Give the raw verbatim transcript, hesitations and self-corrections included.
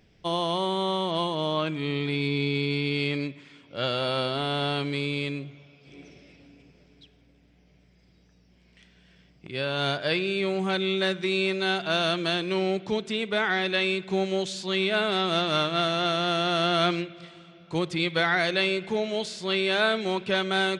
الضالين آمين. يا أيها الذين آمنوا كتب عليكم الصيام كتب عليكم الصيام كما